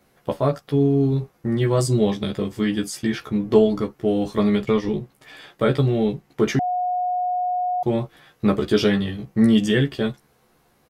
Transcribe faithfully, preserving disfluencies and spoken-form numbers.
По факту невозможно, это выйдет слишком долго по хронометражу. Поэтому по чуть-чуть на протяжении недельки